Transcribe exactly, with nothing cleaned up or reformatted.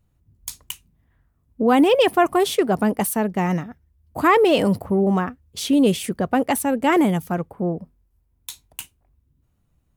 Wane ne farkon shugaban ƙasar Ghana? Kwame Nkrumah shi ne shugaban ƙasar Ghana na farko.